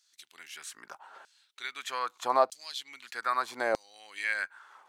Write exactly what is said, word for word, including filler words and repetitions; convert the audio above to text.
이렇게 보내주셨습니다. 그래도 저 전화 통화하신 분들 대단하시네요. 예,